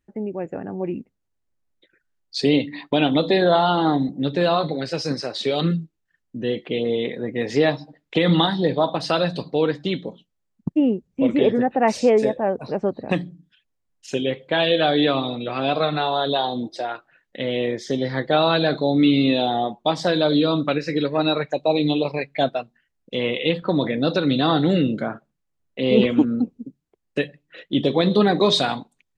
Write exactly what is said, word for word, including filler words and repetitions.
igual se van a morir. Sí, bueno, ¿no te da, no te daba como esa sensación de que, de que decías, ¿qué más les va a pasar a estos pobres tipos? Sí, sí, sí, Porque era una tragedia se, tras, tras otra. se les cae el avión, los agarra una avalancha, eh, se les acaba la comida, pasa el avión, parece que los van a rescatar y no los rescatan. Eh, es como que no terminaba nunca. Sí. Eh, te- y te cuento una cosa.